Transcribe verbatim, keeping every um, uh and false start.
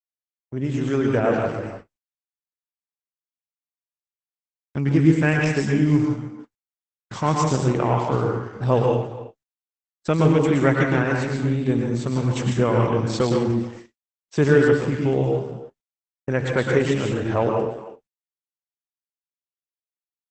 We need you really badly. And we give you thanks that you constantly offer help, some of which we recognize we need and some of which we don't. And so we sit here as a people in expectation of your help.